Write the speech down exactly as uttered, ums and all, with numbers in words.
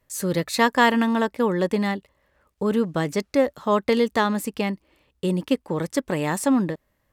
സുരക്ഷാ കാരണങ്ങളൊക്കെ ഉള്ളതിനാൽ ഒരു ബജറ്റ് ഹോട്ടലിൽ താമസിക്കാൻ എനിക്ക് കുറച്ച് പ്രയാസമുണ്ട്.